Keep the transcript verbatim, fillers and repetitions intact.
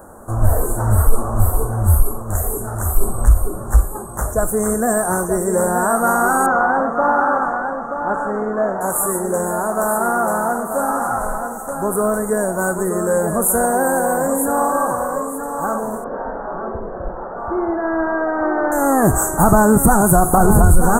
شفيل أغيل أمالفا أخيل أصيل أمالفا بزرگ قبیل حسین ابوالفضل ابوالفضل